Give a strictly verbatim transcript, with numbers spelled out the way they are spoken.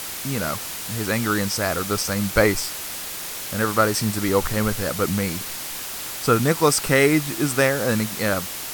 you know, his angry and sad are the same face. And everybody seems to be okay with that but me. So Nicolas Cage is there, and uh,